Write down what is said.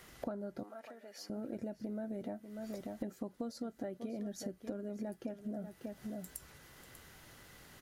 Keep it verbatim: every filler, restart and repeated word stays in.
Cuando Tomás regresó en la primavera, primavera enfocó su ataque en el sector de Blaquerna.